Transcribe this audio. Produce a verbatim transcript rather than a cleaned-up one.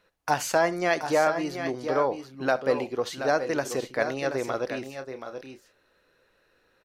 Azaña ya vislumbró la peligrosidad de la cercanía de Madrid.